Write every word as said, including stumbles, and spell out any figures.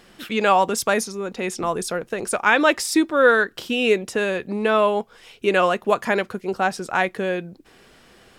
you know, all the spices and the taste and all these sort of things. So I'm like super keen to know, you know, like what kind of cooking classes I could